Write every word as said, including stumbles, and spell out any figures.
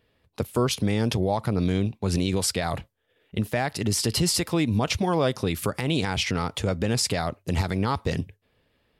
The first man to walk on the moon was an Eagle Scout. In fact, it is statistically much more likely for any astronaut to have been a scout than having not been.